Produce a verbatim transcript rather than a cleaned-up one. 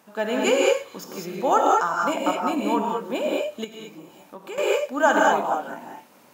करेंगे उसकी रिपोर्ट आपने अपने नोटबुक में लिख लेंगे। ओके, पूरा रिपोर्ट करना है।